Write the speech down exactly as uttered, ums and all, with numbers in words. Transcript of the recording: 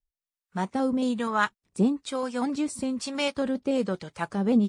また梅色は全長よんじゅっセンチメートル程度と高紅